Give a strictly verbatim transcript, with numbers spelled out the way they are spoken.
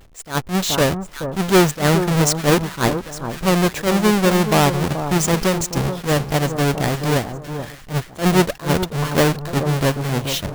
Stopping short, he gazed down from his great height upon the trembling little body whose identity he had had a vague idea, and thundered out a great condemnation.